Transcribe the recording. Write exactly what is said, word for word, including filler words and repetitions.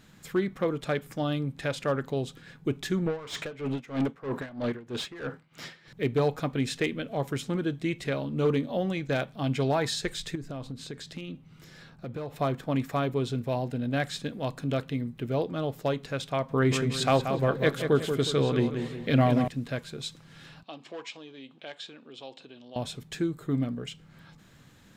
three prototype flying test articles, with two more scheduled to join the program later this year. A Bell Company statement offers limited detail, noting only that on July sixth, two thousand sixteen, a Bell five twenty-five was involved in an accident while conducting developmental flight test operations south of our X-Works facility in Arlington, Texas. Unfortunately, the accident resulted in a loss of two crew members.